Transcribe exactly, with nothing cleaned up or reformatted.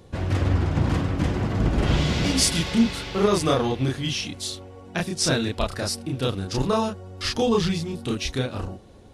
Институт разнородных вещиц. Официальный подкаст интернет-журнала школа жизни точка ру.